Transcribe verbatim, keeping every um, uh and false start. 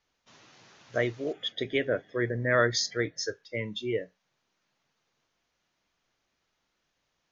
They walked together through the narrow streets of Tangier.